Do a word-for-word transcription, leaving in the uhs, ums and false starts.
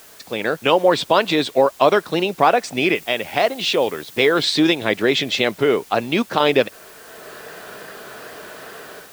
cleaner. No more sponges or other cleaning products needed. And Head and Shoulders Bare Soothing Hydration Shampoo, a new kind of